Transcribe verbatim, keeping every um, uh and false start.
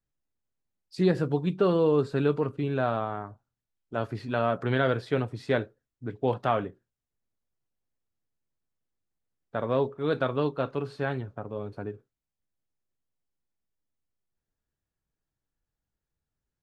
Sí, hace poquito salió por fin la, la, ofici- la primera versión oficial del juego estable. Tardó, creo que tardó catorce años tardó en salir.